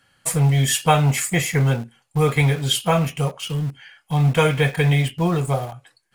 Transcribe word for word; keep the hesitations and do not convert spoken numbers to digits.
often knew sponge fishermen working at the sponge docks on, on Dodecanese Boulevard.